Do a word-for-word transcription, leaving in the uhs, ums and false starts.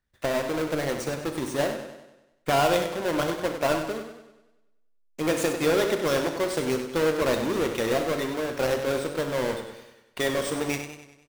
cada vez la inteligencia artificial cada vez es como más importante en el sentido de que podemos conseguir todo por allí, de que hay algoritmos detrás de todo eso que nos, que nos suministran